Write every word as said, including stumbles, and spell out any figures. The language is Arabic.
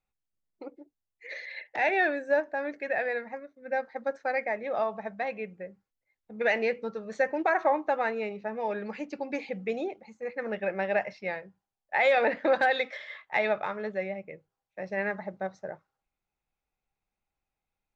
ايوه بالظبط، اعمل كده قوي. انا بحب الفيلم ده، بحب اتفرج عليه، اه بحبها جدا. بيبقى ان هي تموت، بس اكون بعرف اعوم طبعا يعني، فاهمه، والمحيط يكون بيحبني بحيث ان احنا ما نغرق- ما نغرقش يعني. ايوه ما انا بقول لك. ايوه ابقى عامله زيها كده، عشان انا بحبها بصراحه.